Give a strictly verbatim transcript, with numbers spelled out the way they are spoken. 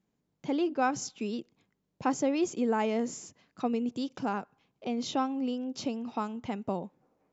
Telegraph Street Pasir Ris Elias Community Club and Shuang Lin Cheng Huang Temple